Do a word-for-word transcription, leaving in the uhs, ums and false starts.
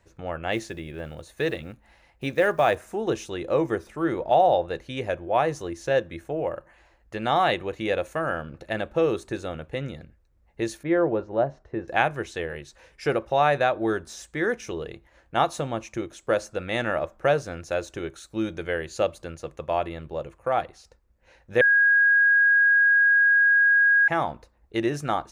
with more nicety than was fitting, he thereby foolishly overthrew all that he had wisely said before, denied what he had affirmed, and opposed his own opinion. His fear was lest his adversaries should apply that word spiritually, not so much to express the manner of presence as to exclude the very substance of the body and blood of Christ. Their account, it is not